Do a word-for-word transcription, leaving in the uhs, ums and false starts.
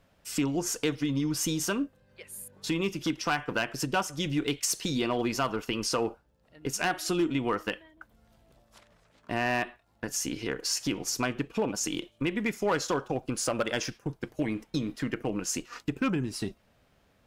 fills every new season. Yes. So you need to keep track of that, because it does give you X P and all these other things, so and it's absolutely worth it. Uh, let's see here. Skills. My diplomacy. Maybe before I start talking to somebody, I should put the point into diplomacy. Diplomacy.